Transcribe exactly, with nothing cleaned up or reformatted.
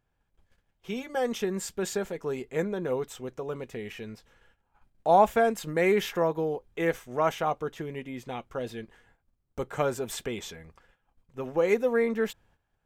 He mentions specifically in the notes with the limitations, offense may struggle if rush opportunity is not present because of spacing. The way the Rangers